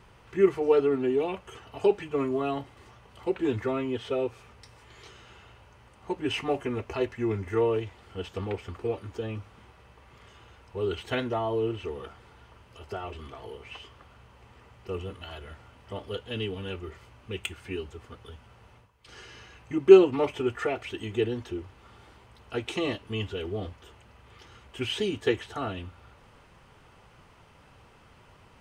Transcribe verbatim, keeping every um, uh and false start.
Beautiful weather in New York. I hope you're doing well. I hope you're enjoying yourself. I hope you're smoking the pipe you enjoy. That's the most important thing. Whether it's ten dollars or a thousand dollars. Doesn't matter. Don't let anyone ever make you feel differently. You build most of the traps that you get into. I can't means I won't. To see takes time.